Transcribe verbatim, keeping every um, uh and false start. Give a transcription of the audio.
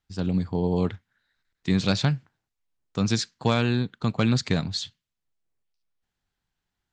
Pues a lo mejor tienes razón. Entonces, ¿cuál, con cuál nos quedamos?